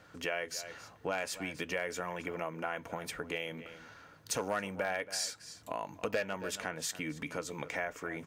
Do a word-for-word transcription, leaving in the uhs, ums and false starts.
Jags last week, the Jags are only giving up nine points per game to running backs, um, but that number is kind of skewed because of McCaffrey.